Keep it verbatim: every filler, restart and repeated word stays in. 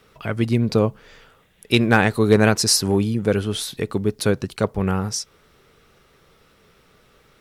A vidím to i na jako generaci svojí versus jakoby, co je teďka po nás.